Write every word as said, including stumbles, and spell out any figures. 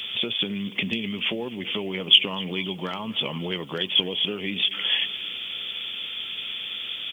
and continue to move forward. We feel we have a strong legal grounds. Um, we have a great solicitor. He's